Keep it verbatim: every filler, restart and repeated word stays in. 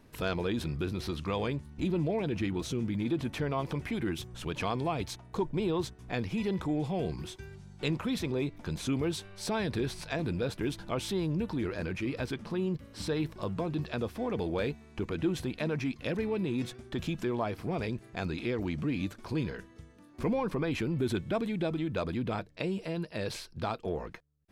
Families and businesses growing, even more energy will soon be needed to turn on computers, switch on lights, cook meals, and heat and cool homes. Increasingly, consumers, scientists, and investors are seeing nuclear energy as a clean, safe, abundant, and affordable way to produce the energy everyone needs to keep their life running and the air we breathe cleaner. For more information, visit w w w dot a n s dot org.